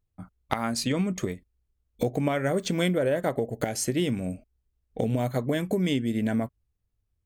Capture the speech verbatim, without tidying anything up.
ahansi y'omutwe okumariraho kimwe endwara y'akakooko ka siriimu omwaka gw'enkumi ibiri na makumi